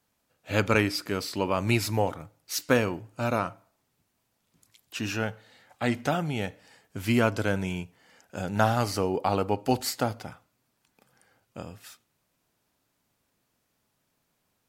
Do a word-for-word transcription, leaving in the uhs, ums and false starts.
hebrejského slova mizmor, spev, hra. Čiže aj tam je vyjadrený názov alebo podstata.